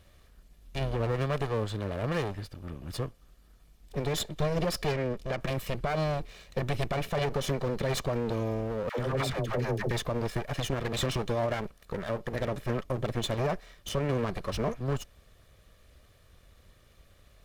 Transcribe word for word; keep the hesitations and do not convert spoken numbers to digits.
y llevar los neumáticos en el alambre, y dices tú, pero macho. Entonces, ¿tú dirías que la principal, el principal fallo que os encontráis cuando cuando haces una revisión, sobre todo ahora con la operación, operación salida, son neumáticos, ¿no? Mucho.